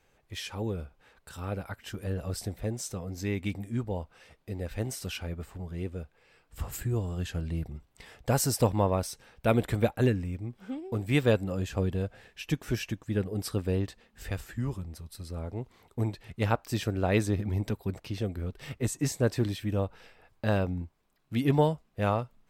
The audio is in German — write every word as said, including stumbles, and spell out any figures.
Ich schaue gerade aktuell aus dem Fenster und sehe gegenüber in der Fensterscheibe vom Rewe verführerischer Leben. Das ist doch mal was, damit können wir alle leben mhm. und wir werden euch heute Stück für Stück wieder in unsere Welt verführen sozusagen und ihr habt sie schon leise im Hintergrund kichern gehört. Es ist natürlich wieder ähm, wie immer, ja,